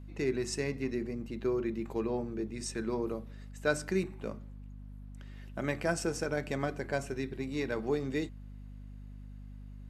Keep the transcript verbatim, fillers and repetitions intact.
le sedie dei venditori di colombe, disse loro: sta scritto, la mia casa sarà chiamata casa di preghiera, voi invece